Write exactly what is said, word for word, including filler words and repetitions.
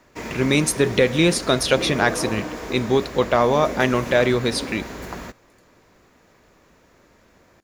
It remains the deadliest construction accident in both Ottawa and Ontario history.